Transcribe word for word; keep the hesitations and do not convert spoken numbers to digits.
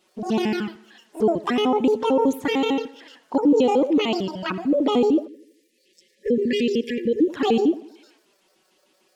Nhà, dù tao đi đâu xa, cũng nhớ mày lắm đấy. Hôm nay tao bỗng thấy